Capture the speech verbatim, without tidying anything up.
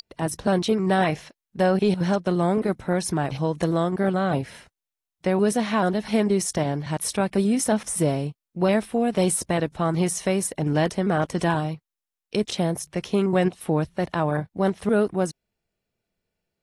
as plunging knife, though he who held the longer purse might hold the longer life. There was a hound of Hindustan had struck a Yusufzai, wherefore they sped upon his face and led him out to die. It chanced the king went forth that hour when throat was